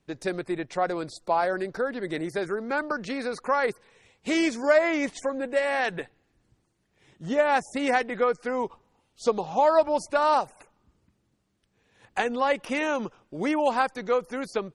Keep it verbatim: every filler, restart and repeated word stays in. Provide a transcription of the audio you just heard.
to Timothy to try to inspire and encourage him again. He says, remember Jesus Christ. He's raised from the dead. Yes, he had to go through some horrible stuff. And like him, we will have to go through some